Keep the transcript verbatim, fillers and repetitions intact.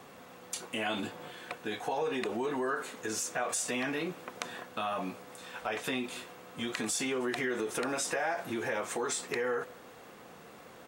and the quality of the woodwork is outstanding. Um, I think you can see over here the thermostat. You have forced air